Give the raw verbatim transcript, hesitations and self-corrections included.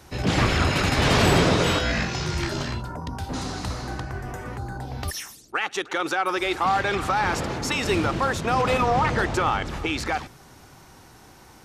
Ratchet comes out of the gate hard and fast, seizing the first node in record time. He's got